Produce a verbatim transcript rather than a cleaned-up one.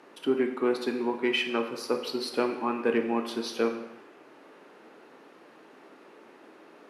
to request invocation of a subsystem on the remote system.